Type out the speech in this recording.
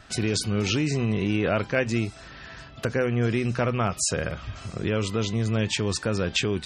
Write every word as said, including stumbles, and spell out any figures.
интересную жизнь, и Аркадий, такая у него реинкарнация. Я уже даже не знаю, чего сказать. Чего